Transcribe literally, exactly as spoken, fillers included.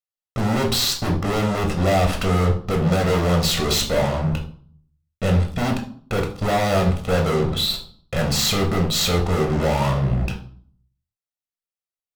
lips that brim with laughter but never once respond, and feet that fly on feathers and serpent-circled wand.